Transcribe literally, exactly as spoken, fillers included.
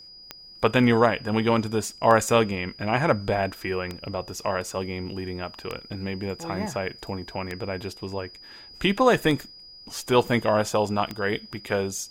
But then you're right. Then we go into this R S L game, and I had a bad feeling about this R S L game leading up to it. And maybe that's well, hindsight yeah. twenty twenty, but I just was like, people I think still think R S L is not great because